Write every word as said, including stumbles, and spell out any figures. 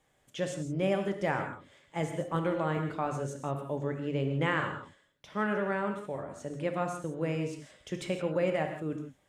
Just nailed it down as the underlying causes of overeating. Now, turn it around for us and give us the ways to take away that food